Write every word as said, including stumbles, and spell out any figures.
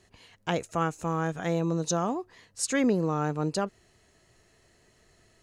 eight fifty-five A M on the dial, streaming live on W